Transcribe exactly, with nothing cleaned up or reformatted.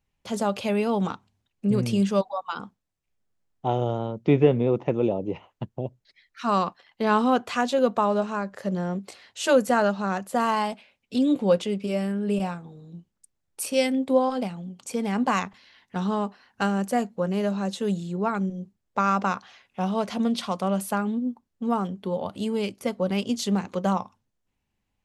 它叫 Carry On 嘛，你有听嗯，说过吗？啊，对这没有太多了解。好，然后它这个包的话，可能售价的话，在英国这边两千多，两千两百，然后呃，在国内的话就一万八吧，然后他们炒到了三万多，因为在国内一直买不到。